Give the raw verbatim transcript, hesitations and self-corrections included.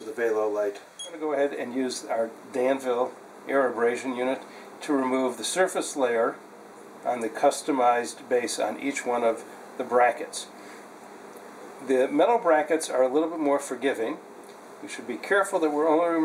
the Velo light. I'm going to go ahead and use our Danville air abrasion unit to remove the surface layer on the customized base on each one of the brackets. The metal brackets are a little bit more forgiving. We should be careful that we're only